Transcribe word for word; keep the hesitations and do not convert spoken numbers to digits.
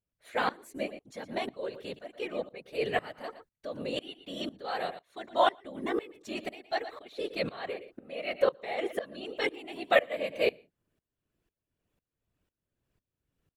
France में जब मैं गोलकीपर के रूप में खेल रहा था तो मेरी टीम द्वारा फुटबॉल टूर्नामेंट जीतने पर खुशी के मारे मेरे तो पैर जमीन पर ही नहीं पड़ रहे थे।